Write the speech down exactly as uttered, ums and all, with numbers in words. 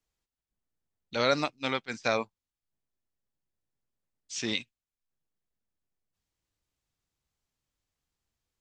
La verdad no, no lo he pensado. Sí.